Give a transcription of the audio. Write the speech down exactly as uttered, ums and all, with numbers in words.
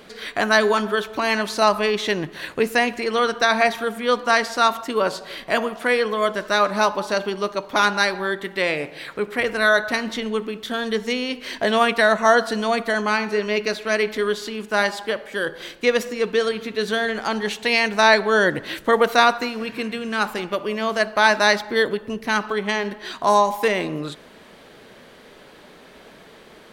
and thy wondrous plan of salvation. We thank thee, Lord, that thou hast revealed thyself to us, and we pray, Lord, that thou would help us as we look upon thy word today. We pray that our attention would be turned to thee. Anoint our hearts, anoint our minds, and make us ready to receive thy scripture. Give us the ability to discern and understand thy word, for without thee we can do nothing, but we know that by thy Spirit we can comprehend all things.